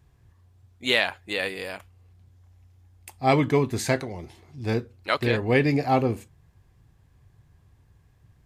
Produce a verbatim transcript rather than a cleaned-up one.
Yeah, yeah, yeah. I would go with the second one. That okay. They're waiting out of